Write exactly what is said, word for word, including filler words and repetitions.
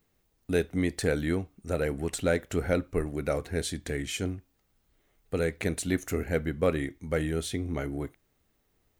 Let me tell you that I would like to help her without hesitation, but I can't lift her heavy body by using my weak.